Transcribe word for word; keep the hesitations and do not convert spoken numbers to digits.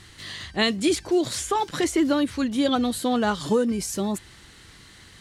Un discours sans précédent, il faut le dire, annonçant la renaissance